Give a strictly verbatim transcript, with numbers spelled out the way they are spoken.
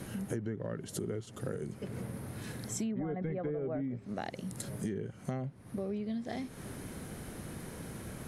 They big artists too. That's crazy. So you, you want to be able to work be, with somebody? Yeah. Huh? What were you gonna say?